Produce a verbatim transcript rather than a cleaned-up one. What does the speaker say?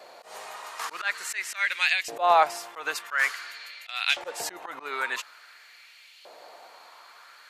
Would like to say sorry to my ex-boss for this prank. Uh, I put super glue in his